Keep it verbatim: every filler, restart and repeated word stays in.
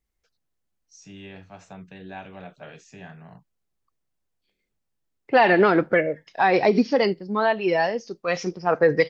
Sí, es bastante largo la travesía, ¿no? Claro, no, no, pero hay, hay diferentes modalidades. Tú puedes empezar desde